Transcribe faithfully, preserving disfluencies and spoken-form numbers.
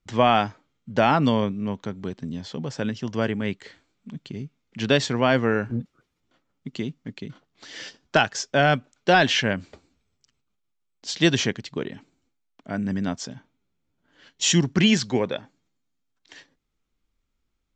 два, да, но, но как бы это не особо. Silent Hill два ремейк. Окей. Jedi Survivor. Окей, окей. Так, э, дальше. Следующая категория. Номинация. Сюрприз года.